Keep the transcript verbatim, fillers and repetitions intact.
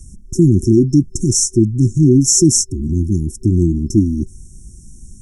Tinker detested the whole system of afternoon tea.